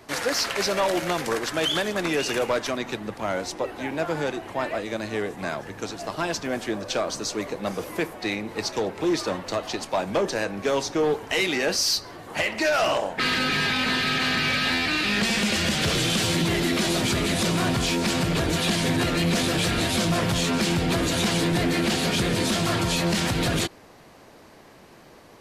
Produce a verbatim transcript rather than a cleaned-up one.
This is an old number. It was made many, many years ago by Johnny Kidd and the Pirates, but you never heard it quite like you're going to hear it now, because it's the highest new entry in the charts this week at number fifteen. It's called Please Don't Touch. It's by Motorhead and Girls' School, alias Head Girl.